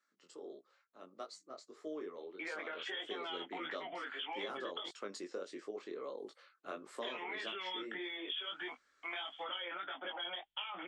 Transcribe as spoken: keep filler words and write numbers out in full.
at all. Um, that's that's the four-year-old inside us that feels they've been dumped. The adult, twenty, thirty, forty-year-old um, father is actually...